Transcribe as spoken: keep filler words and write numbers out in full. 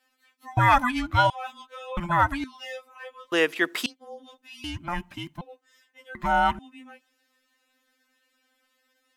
Wherever you go, I will go. Wherever you live, I will live. Your people will be my people, and your God will be my God.